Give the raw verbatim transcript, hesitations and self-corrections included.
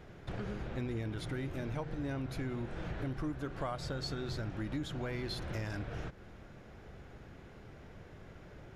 mm-hmm. in the industry and helping them to improve their processes and reduce waste and